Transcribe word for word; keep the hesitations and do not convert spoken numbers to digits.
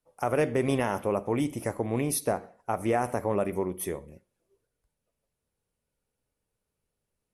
Avrebbe minato la politica comunista avviata con la rivoluzione.